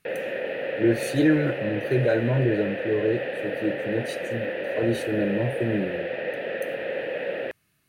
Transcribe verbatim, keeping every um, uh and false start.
Le film montre également des hommes pleurer, ce qui est une attitude traditionnellement féminine.